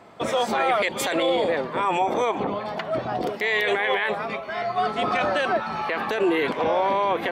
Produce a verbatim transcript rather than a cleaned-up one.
ใส่เพชรสนีเนี่ยอ้าวหมอเพิ่มโอเคยังไงแมนทีมแคปเติ้ลแคปเติ้ลอีกโอ้